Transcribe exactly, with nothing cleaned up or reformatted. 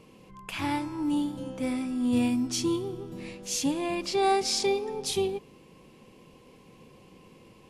看你的眼睛写着诗句。